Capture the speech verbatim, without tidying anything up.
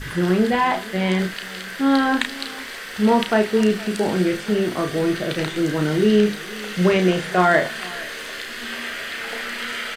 doing that, then uh, most likely people on your team are going to eventually want to leave when they start